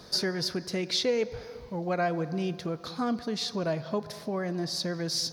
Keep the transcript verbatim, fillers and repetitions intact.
service would take shape or what I would need to accomplish what I hoped for in this service